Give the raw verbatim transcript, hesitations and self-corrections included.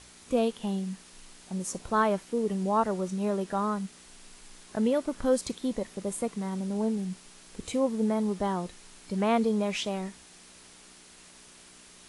Day came, and the supply of food and water was nearly gone. Emil proposed to keep it for the sick man and the women, but two of the men rebelled, demanding their share.